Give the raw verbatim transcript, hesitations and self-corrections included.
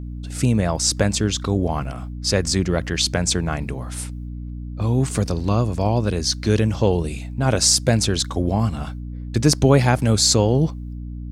female Spencer's goanna, said Zoo Director Spencer Neindorf. Oh, for the love of all that is good and holy, not a Spencer's goanna. Did this boy have no soul?